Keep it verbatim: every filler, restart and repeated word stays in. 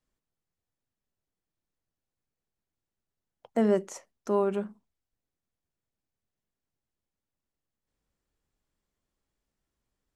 Evet, doğru.